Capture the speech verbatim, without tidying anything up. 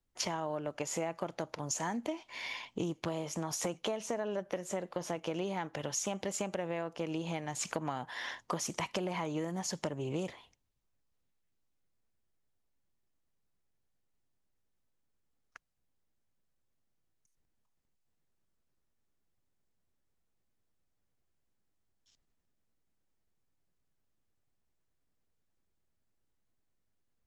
chao, lo que sea cortopunzante. Y pues no sé qué será la tercera cosa que elijan, pero siempre, siempre veo que eligen así como cositas que les ayuden a supervivir.